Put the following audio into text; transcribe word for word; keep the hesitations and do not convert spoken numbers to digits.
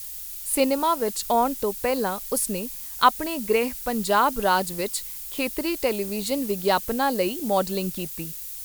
Cinema ਵਿੱਚ ਆਉਣ ਤੋਂ ਪਹਿਲਾਂ ਉਸਨੇ ਆਪਣੇ ਗ੍ਰਹਿ ਪੰਜਾਬ ਰਾਜ ਵਿੱਚ ਖੇਤਰੀ ਟੈਲੀਵਿਜ਼ਨ ਵਿਗਿਆਪਨਾਂ ਲਈ ਮਾਡਲਿੰਗ ਕੀਤੀ।